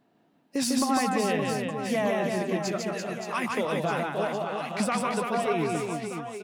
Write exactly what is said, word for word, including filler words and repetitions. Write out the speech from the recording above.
This is my idea. Yeah, I thought of that because I want the plays.